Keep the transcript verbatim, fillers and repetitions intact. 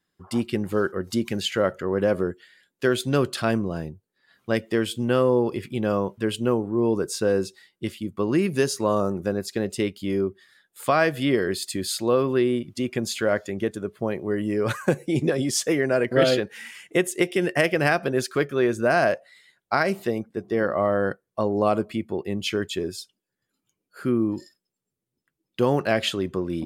deconvert or deconstruct or whatever, there's no timeline. Like there's no, if you know, there's no rule that says if you believe this long, then it's going to take you five years to slowly deconstruct and get to the point where you, you know, you say you're not a Christian. Right. It's, it can, it can happen as quickly as that. I think that there are a lot of people in churches who don't actually believe